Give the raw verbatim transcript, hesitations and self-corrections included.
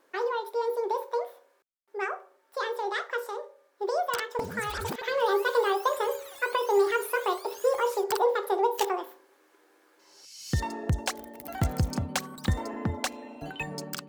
Are you experiencing these things? Well, to answer that question, these are actually part of the primary and secondary symptoms a person may have suffered if he or she is infected with syphilis.